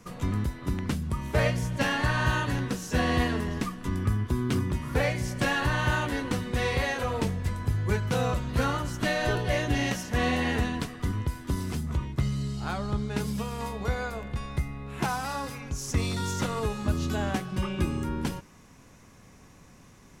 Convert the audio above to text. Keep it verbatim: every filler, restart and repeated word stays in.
Face down in the sand, face down in the meadow, with the gun still in his hand. I remember well how he seemed so much like me.